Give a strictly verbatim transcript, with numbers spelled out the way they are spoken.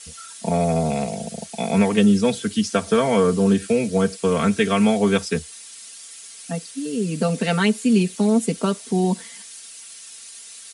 en, en organisant ce Kickstarter euh, dont les fonds vont être euh, intégralement reversés. OK. Donc, vraiment, ici, les fonds, c'est pas pour